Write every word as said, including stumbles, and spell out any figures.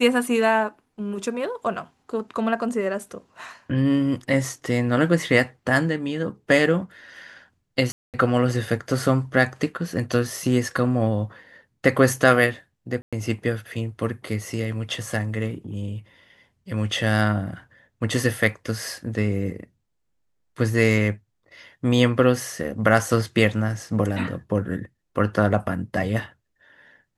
¿Si esa sí da mucho miedo o no? ¿Cómo, cómo la consideras tú? Mm, este, no lo consideraría tan de miedo, pero este, como los efectos son prácticos, entonces sí es como te cuesta ver de principio a fin porque sí hay mucha sangre y, y mucha, muchos efectos de, pues de miembros, eh, brazos, piernas volando por el- por toda la pantalla.